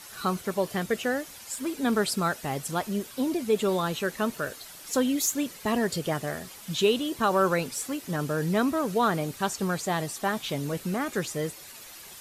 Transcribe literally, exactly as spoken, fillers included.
Comfortable temperature? Sleep Number smart beds let you individualize your comfort, so you sleep better together. J D Power ranks Sleep Number number one in customer satisfaction with mattresses